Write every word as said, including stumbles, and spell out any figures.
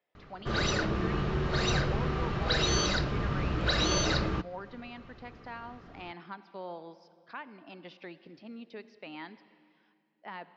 twenty twenty-three, generated more demand for textiles, and Huntsville's cotton industry continued to expand. Uh,